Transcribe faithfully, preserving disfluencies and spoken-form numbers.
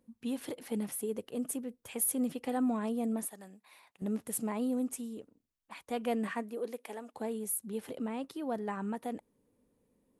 بيفرق في نفسيتك؟ انتي بتحسي ان في كلام معين مثلا لما بتسمعيه وانتي محتاجة ان حد يقولك كلام كويس بيفرق معاكي، ولا عامة